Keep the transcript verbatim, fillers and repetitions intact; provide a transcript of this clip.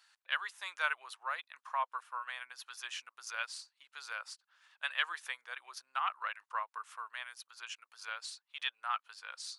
Everything that it was right and proper for a man in his position to possess, he possessed, and everything that it was not right and proper for a man in his position to possess, he did not possess.